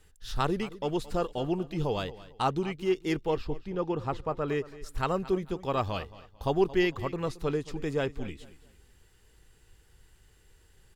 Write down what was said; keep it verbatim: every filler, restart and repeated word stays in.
শারীরিক অবস্থার অবনতি হওয়ায় আদুরীকে এরপর শক্তিনগর হাসপাতালে স্থানান্তরিত করা হয়। খবর পেয়ে ঘটনাস্থলে ছুটে যায় পুলিশ।